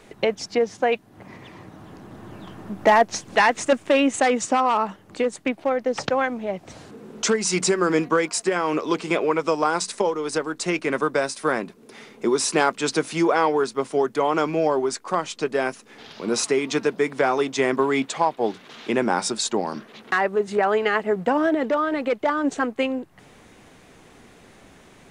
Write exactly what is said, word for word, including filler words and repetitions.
it's just like, that's that's the face I saw just before the storm hit. Tracy Timmerman breaks down looking at one of the last photos ever taken of her best friend. It was snapped just a few hours before Donna Moore was crushed to death when the stage at the Big Valley Jamboree toppled in a massive storm. I was yelling at her, Donna, Donna, get down, something.